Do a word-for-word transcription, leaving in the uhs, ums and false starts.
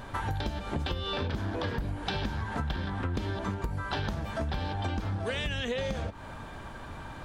Ran ahead.